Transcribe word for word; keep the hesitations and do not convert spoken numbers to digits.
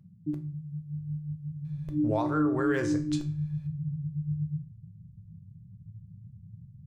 Water, where is it?